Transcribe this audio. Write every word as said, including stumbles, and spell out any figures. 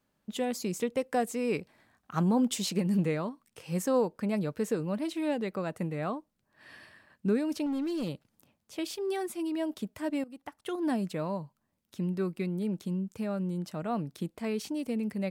할 수 있을 때까지 안 멈추시겠는데요? 계속 그냥 옆에서 응원해 주셔야 될 것 같은데요. 노용식 님이 칠십 년생이면 기타 배우기 딱 좋은 나이죠. 김도균님, 김태원님처럼 기타의 신이 되는 그날까지